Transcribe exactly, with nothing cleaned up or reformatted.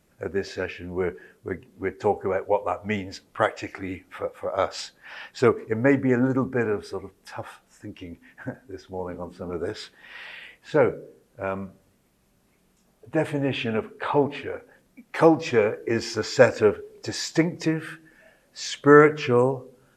of this session, we're, we're, we're talking about what that means practically for, for us. So it may be a little bit of sort of tough thinking this morning on some of this. So, um, definition of culture. Culture is the set of distinctive, spiritual,